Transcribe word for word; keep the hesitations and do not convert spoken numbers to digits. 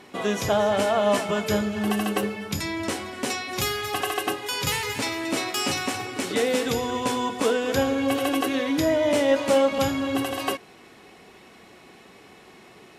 सा बदन ये रूप रंग ये पवन